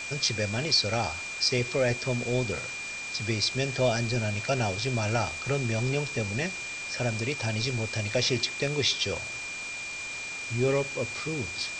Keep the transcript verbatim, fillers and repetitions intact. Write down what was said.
집에만 있어라. safer at home order. 집에 있으면 더 안전하니까 나오지 말라. 그런 명령 때문에 사람들이 다니지 못하니까 실직된 것이죠. Europe approves.